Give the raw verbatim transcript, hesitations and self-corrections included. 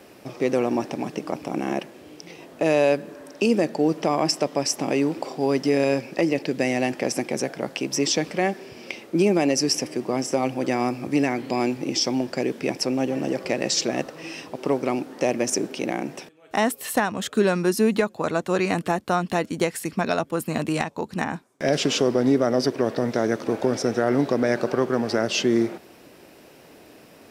Például a matematika tanár. Évek óta azt tapasztaljuk, hogy egyre többen jelentkeznek ezekre a képzésekre. Nyilván ez összefügg azzal, hogy a világban és a munkaerőpiacon nagyon nagy a kereslet a programtervezők iránt. Ezt számos különböző gyakorlatorientált tantárgy igyekszik megalapozni a diákoknál. Elsősorban nyilván azokról a tantárgyakról koncentrálunk, amelyek a programozási